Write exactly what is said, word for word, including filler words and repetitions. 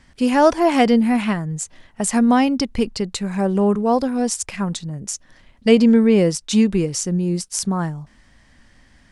He held her head in her hands, as her mind depicted to her Lord Walderhurst's countenance Lady Maria's dubious, amused smile.